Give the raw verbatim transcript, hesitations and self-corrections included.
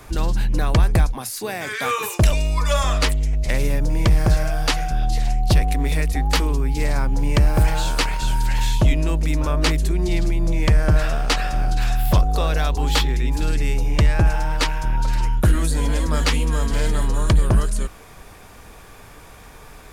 No, now I got my swag back. Let's go. Hey, yeah, mia. Checking me head to toe, yeah, mia. You know be my mate, tu nye me nia. Fuck all that bullshit, you know they here. Cruising in my Beamer, man, I'm on the road to